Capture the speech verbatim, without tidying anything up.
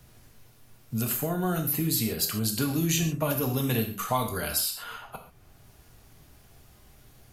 The former enthusiast was delusioned by the limited progress